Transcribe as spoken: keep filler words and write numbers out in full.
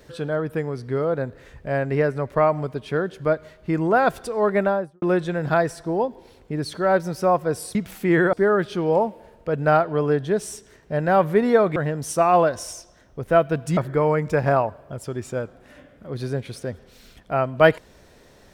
and everything was good, and, and he has no problem with the church, but he left organized religion in high school. He describes himself as deep fear, spiritual, but not religious, and now video games for him solace without the deep of going to hell. That's what he said, which is interesting. Um, by